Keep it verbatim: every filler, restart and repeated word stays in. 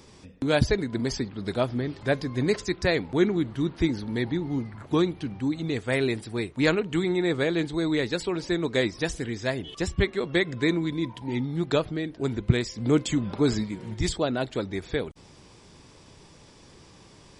We are sending the message to the government that the next time when we do things, maybe we're going to do in a violent way. We are not doing in a violent way. We are just always saying, no guys, just resign. Just pack your bag. Then we need a new government on the place, not you, because this one actually they failed.